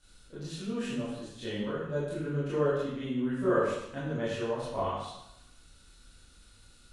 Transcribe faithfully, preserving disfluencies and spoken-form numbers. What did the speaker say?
A dissolution of this chamber led to the majority being reversed and the measure was passed.